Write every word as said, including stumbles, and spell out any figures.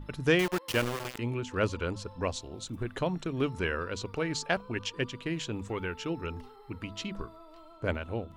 but they were generally English residents at Brussels who had come to live there as a place at which education for their children would be cheaper than at home.